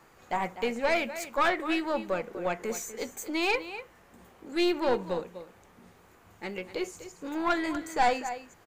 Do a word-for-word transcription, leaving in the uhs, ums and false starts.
That is why it's called weaver bird. What is its name? Weaver bird. And it is small in size.